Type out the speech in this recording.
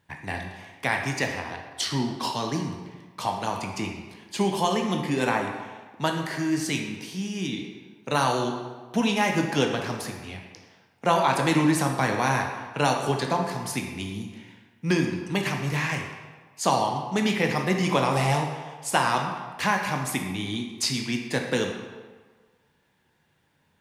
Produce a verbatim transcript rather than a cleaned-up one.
นั้นการที่จะหา true calling ของเราจริงๆ true calling มันคืออะไรมันคือสิ่งที่เราพูดง่ายๆคือเกิดมาทำสิ่งนี้เราอาจจะไม่รู้ด้วยซ้ำไปว่าเราควรจะต้องทำสิ่งนี้หนึ่งไม่ทำไม่ได้สองไม่มีใครทำได้ดีกว่าเราแล้วสามถ้าทำสิ่งนี้ชีวิตจะเติม